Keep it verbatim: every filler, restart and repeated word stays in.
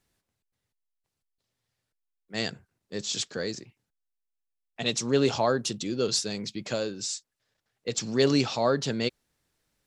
Man, it's just crazy. And it's really hard to do those things because it's really hard to make